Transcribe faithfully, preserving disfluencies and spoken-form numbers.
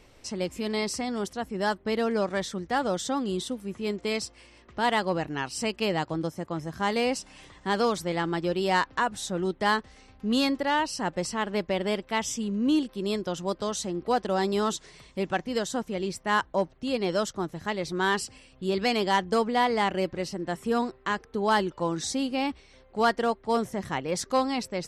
elecciones en nuestra ciudad, pero los resultados son insuficientes para gobernar. Se queda con doce concejales, a dos de la mayoría absoluta, mientras, a pesar de perder casi mil quinientos votos en cuatro años, el Partido Socialista obtiene dos concejales más y el B N G dobla la representación actual, consigue cuatro concejales. Con este